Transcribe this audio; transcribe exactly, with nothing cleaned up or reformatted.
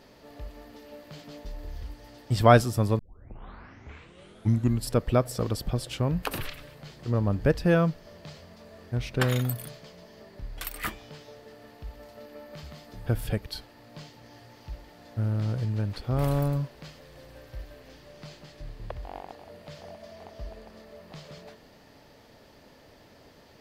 Ich weiß, es ist ansonsten ungenutzter Platz, aber das passt schon. Nehmen wir mal ein Bett her. Herstellen. Perfekt. Äh, Inventar.